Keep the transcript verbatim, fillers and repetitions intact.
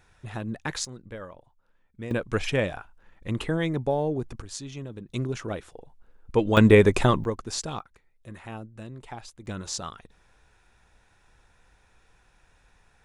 and had an excellent barrel, made at Brescia, and carrying a ball with the precision of an English rifle. But one day the Count broke the stock, and had then cast the gun aside.